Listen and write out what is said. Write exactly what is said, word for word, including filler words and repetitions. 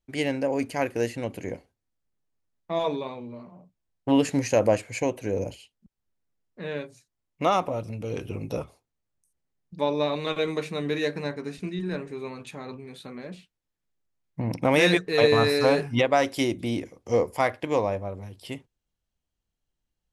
Birinde o iki arkadaşın oturuyor. Allah Allah. Buluşmuşlar, baş başa oturuyorlar. Evet. Ne yapardın böyle durumda? Vallahi onlar en başından beri yakın arkadaşım değillermiş o zaman çağrılmıyorsam eğer. Hı. Ama ya bir Ve olay varsa, eee, ya belki bir ö, farklı bir olay var belki.